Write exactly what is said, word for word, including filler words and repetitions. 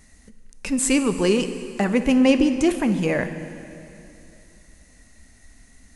Conceivably, everything may be different here.